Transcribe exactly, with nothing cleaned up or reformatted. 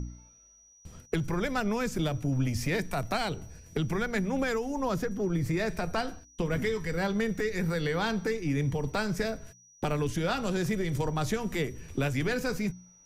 El problema no es la publicidad estatal. El problema es, número uno, hacer publicidad estatal sobre aquello que realmente es relevante y de importancia para los ciudadanos, es decir, de información que las diversas